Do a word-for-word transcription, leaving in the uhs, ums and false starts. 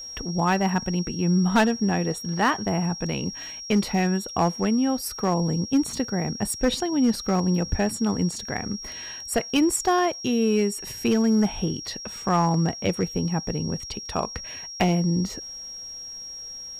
why they're happening, but you might have noticed that they're happening in terms of when you're scrolling Instagram, especially when you're scrolling your personal Instagram. So Insta is feeling the heat from everything happening with TikTok and